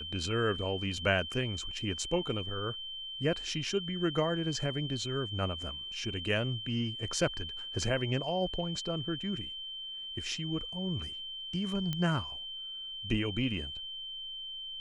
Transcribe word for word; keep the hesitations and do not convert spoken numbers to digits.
deserved all these bad things which he had spoken of her, yet she should be regarded as having deserved none of them, should again be accepted as having in all points done her duty, if she would only, even now, be obedient.